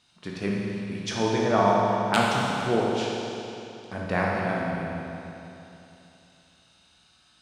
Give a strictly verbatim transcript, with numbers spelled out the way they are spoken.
To Tim, each holding an arm, out of the porch and down the avenue.